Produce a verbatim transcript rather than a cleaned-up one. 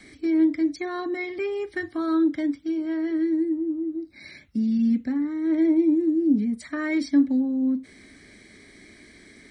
天更加美丽芬芳甘甜，一半也猜想不